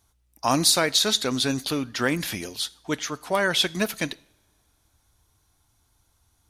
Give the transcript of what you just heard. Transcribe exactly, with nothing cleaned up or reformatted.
On-site systems include drain fields, which require significant